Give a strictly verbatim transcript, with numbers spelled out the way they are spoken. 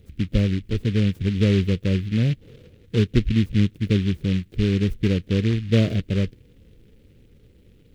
szpitali posiadających oddziały zakaźne. Kupiliśmy kilkadziesiąt respiratorów, dwa aparaty